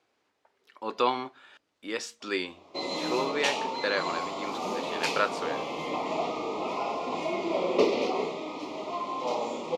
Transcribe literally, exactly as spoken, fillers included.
o tom, jestli člověk, kterého nevidím, skutečně nepracuje.